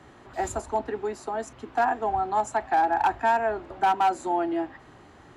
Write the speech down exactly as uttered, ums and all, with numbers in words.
essas contribuições que tragam a nossa cara, a cara da Amazônia.